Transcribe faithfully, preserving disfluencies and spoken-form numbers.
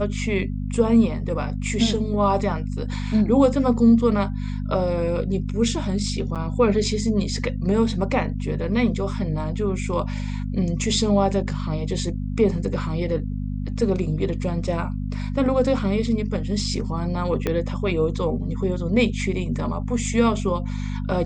要去钻研，对吧？去深挖这样子。如果这份工作呢，呃，你不是很喜欢，或者是其实你是没有什么感觉的，那你就很难就是说，嗯，去深挖这个行业，就是变成这个行业的这个领域的专家。但如果这个行业是你本身喜欢呢，我觉得它会有一种，你会有一种内驱力，你知道吗？不需要说，呃。